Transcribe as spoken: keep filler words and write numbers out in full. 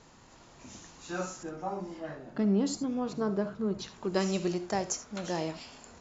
Конечно, можно отдохнуть, куда не вылетать, нагая.